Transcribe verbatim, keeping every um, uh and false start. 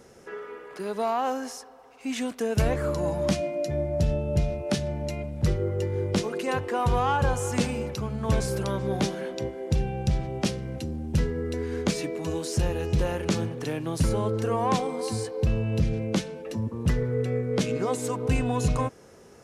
Te vas y yo te dejo, porque acabar así con nuestro amor, si pudo ser eterno entre nosotros y no supimos con